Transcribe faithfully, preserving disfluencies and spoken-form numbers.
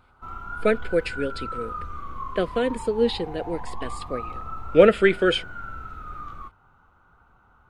Front Porch Realty Group. They'll find the solution that works best for you. Want a free first...